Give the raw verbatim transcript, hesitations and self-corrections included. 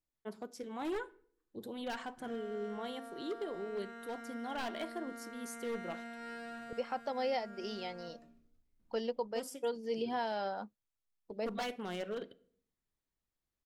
تحطي الميه وتقومي بقى حاطه الميه فوقيه وتوطي النار على الاخر وتسيبيه يستوي براحته. تبقي حاطه ميه قد ايه يعني؟ كل كوبايه بصي، رز ليها كوبايه ميه؟ كوبايه ميه الرز